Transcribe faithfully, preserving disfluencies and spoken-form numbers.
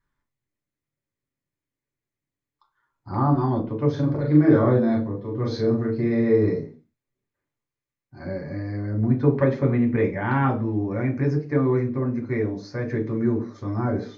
Ah, não, eu tô torcendo para que melhore, né? Eu tô torcendo porque é, é é muito pai de família empregado. É uma empresa que tem hoje em torno de quê? Uns sete, oito mil funcionários.